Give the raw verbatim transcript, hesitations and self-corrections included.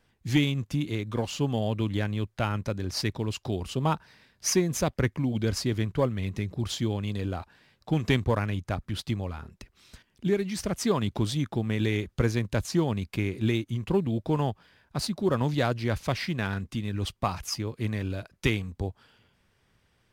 venti e grosso modo gli anni ottanta del secolo scorso, ma senza precludersi eventualmente incursioni nella contemporaneità più stimolante. Le registrazioni, così come le presentazioni che le introducono, assicurano viaggi affascinanti nello spazio e nel tempo,